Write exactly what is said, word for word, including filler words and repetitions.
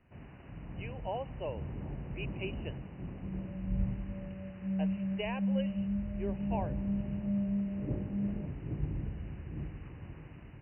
You also be patient. Establish your heart.